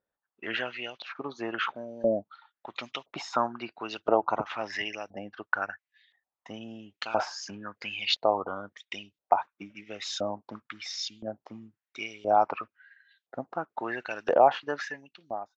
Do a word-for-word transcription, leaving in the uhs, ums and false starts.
Eu já vi altos cruzeiros com com tanta opção de coisa para o cara fazer lá dentro, cara. Tem cassino, tem restaurante, tem parque de diversão, tem piscina, tem teatro, tanta coisa, cara. Eu acho que deve ser muito massa.